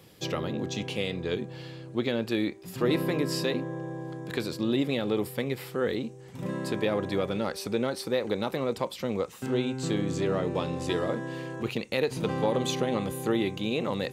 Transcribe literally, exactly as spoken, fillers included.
strumming, which you can do. We're going to do three fingered C, because it's leaving our little finger free to be able to do other notes. So the notes for that, we've got nothing on the top string, we've got three, two, zero, one, zero. We can add it to the bottom string on the three again, on that